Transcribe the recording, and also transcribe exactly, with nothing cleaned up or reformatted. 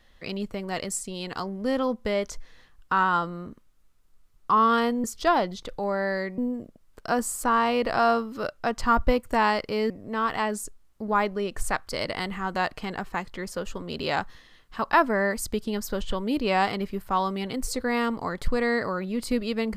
Anything that is seen a little bit um, on judged or a side of a topic that is not as widely accepted, and how that can affect your social media. However, speaking of social media, and if you follow me on Instagram or Twitter or YouTube even,